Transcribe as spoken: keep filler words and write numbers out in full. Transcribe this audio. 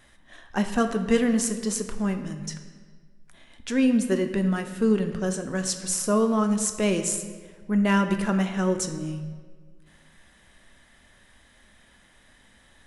I felt the bitterness of disappointment. Dreams that had been my food and pleasant rest for so long a space were now become a hell to me.